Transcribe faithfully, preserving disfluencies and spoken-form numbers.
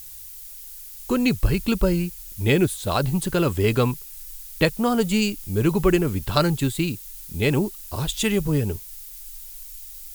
కొన్ని బైక్లపై నేను సాధించగల వేగం, టెక్నాలజీ మెరుగుపడిన విధానం చూసి నేను ఆశ్చర్యపోయాను.